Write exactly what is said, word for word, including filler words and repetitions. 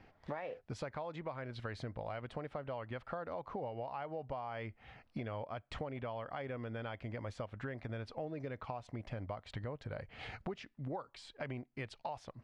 Right. The psychology behind it is very simple. I have a twenty-five dollars gift card. Oh, cool. Well, I will buy, you know, a twenty dollars item, and then I can get myself a drink, and then it's only going to cost me ten bucks to go today, which works. I mean, it's awesome.